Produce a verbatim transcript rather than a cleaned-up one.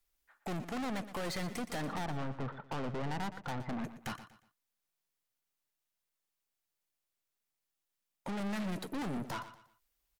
kun punamekkoisen tytön arvoitus oli vielä ratkaisematta. Olen nähnyt unta,